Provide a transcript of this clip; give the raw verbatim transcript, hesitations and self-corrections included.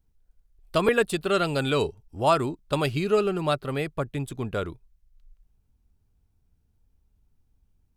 తమిళ చిత్రరంగంలో వారు తమ హీరోలను మాత్రమే పట్టించుకుంటారు.